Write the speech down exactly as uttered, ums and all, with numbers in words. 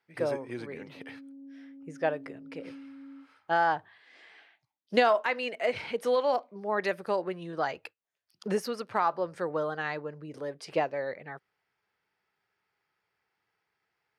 Go he's a, he's a read. Goon cave. He's got a goon cave. Uh, no, I mean, it's a little more difficult when you like, this was a problem for Will and I when we lived together in our